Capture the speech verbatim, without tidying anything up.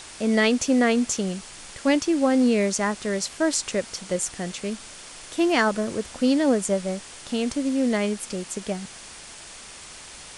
In nineteen nineteen, twenty-one years after his first trip to this country, King Albert with Queen Elizabeth came to the United States again.